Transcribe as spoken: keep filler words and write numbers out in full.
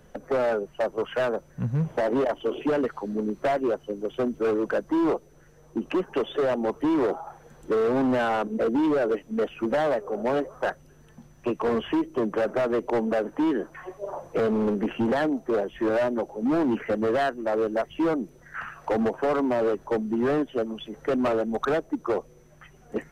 a desarrollar uh-huh. tareas sociales comunitarias en los centros educativos, y que esto sea motivo de una medida desmesurada como esta, que consiste en tratar de convertir en vigilante al ciudadano común y generar la delación como forma de convivencia en un sistema democrático,